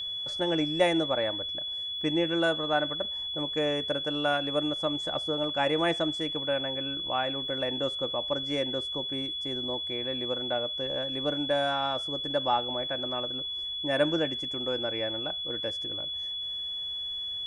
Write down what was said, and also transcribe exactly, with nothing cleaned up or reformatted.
പ്രശ്നങ്ങളില്ല എന്ന് പറയാൻ പറ്റില്ല. പിന്നീടുള്ള പ്രധാനപ്പെട്ട നമുക്ക് ഇത്തരത്തിലുള്ള ലിവറിന് സംശ അസുഖങ്ങൾ കാര്യമായി സംശയിക്കപ്പെടുകയാണെങ്കിൽ വായിലോട്ടുള്ള എൻഡോസ്കോപ്പി, അപ്പർ ജി എൻഡോസ്കോപ്പി ചെയ്ത് നോക്കിയാൽ ലിവറിൻ്റെ അകത്ത് ലിവറിൻ്റെ അസുഖത്തിൻ്റെ ഭാഗമായിട്ട് അന്നനാളത്തിൽ ഞരമ്പ് തടിച്ചിട്ടുണ്ടോ എന്നറിയാനുള്ള ഒരു ടെസ്റ്റുകളാണ്.